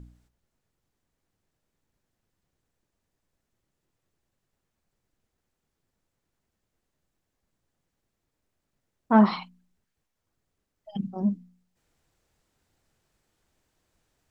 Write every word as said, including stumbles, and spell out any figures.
唉，嗯